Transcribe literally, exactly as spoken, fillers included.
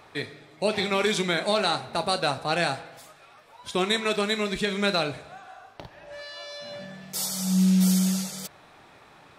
Ό,τι γνωρίζουμε, όλα, τα πάντα, παρέα. Στον ύμνο, τον ύμνο του heavy metal.